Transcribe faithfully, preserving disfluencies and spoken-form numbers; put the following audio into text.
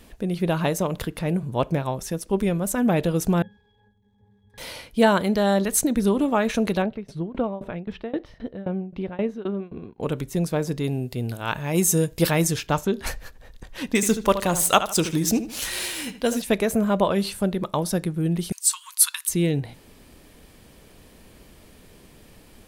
bin ich wieder heiser und kriege kein Wort mehr raus. Jetzt probieren wir es ein weiteres Mal. Ja, in der letzten Episode war ich schon gedanklich so darauf eingestellt, ähm, die Reise ähm, oder beziehungsweise den, den Reise, die Reisestaffel dieses Podcasts abzuschließen, dass ich vergessen habe, euch von dem außergewöhnlichen Zoo zu erzählen.